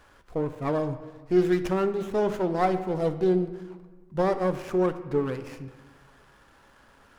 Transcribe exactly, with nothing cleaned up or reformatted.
Poor fellow, his return to social life will have been but of short duration.